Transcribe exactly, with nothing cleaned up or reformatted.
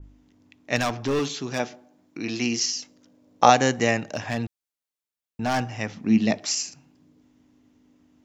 And of those who have released, other than a handful, none have relapsed.